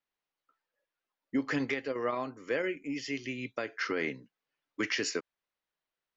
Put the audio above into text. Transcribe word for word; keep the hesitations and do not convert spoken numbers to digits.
You can get around very easily by train, which is a